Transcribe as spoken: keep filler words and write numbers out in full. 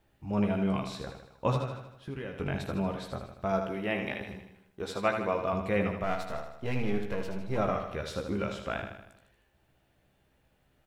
monia nyanssia. Osa syrjäytyneistä nuorista päätyy jengeihin, jossa väkivalta on keino päästä jengiyhteisön hierarkiassa ylöspäin.